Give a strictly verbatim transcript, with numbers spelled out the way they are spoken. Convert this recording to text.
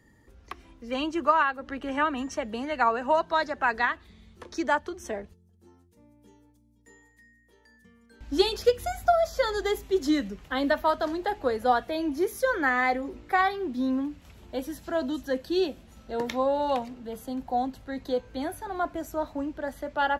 Vende igual água, porque realmente é bem legal. Errou, pode apagar, que dá tudo certo. Gente, o que, que vocês estão achando desse pedido? Ainda falta muita coisa, ó. Tem dicionário, carimbinho. Esses produtos aqui, eu vou ver se encontro, porque pensa numa pessoa ruim pra separar